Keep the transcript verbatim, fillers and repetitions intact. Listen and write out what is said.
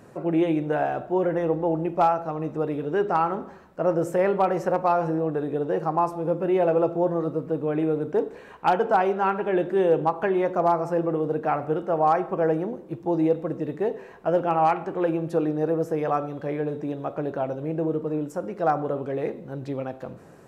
கூடிய இந்த போரினை ரொம்ப உன்னிப்பாக கவனித்து வருகிறது. தானும் தனது செயல்பாடை சிறப்பாக செய்து கொண்டிருக்கிறது. ஹமாஸ் மிகப்பெரிய அளவில் போர் நிறுத்தத்துக்கு வழிவகுத்து அடுத்த ஐந்து ஆண்டுகளுக்கு மக்கள் இயக்கமாக செயல்படுவதற்கான பெருத்த வாய்ப்புகளையும் இப்போது ஏற்படுத்தியிருக்கு. அதற்கான வாழ்த்துக்களையும் சொல்லி நிறைவு செய்யலாம். என் கையெழுத்து என் மக்களுக்கானது. மீண்டும் ஒரு பதிவில் சந்திக்கலாம் உறவுகளே. நன்றி, வணக்கம்.